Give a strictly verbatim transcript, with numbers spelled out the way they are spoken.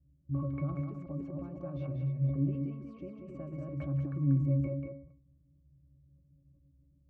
Podcast is sponsored by Dasher, the leading streaming service for classical music.